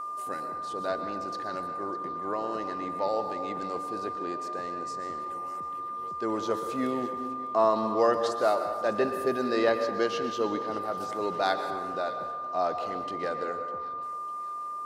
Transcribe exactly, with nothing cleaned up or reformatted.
different. So that means it's kind of gr growing and evolving, even though physically it's staying the same. There was a few um, works that, that didn't fit in the exhibition, so we kind of have this little back room that uh, came together.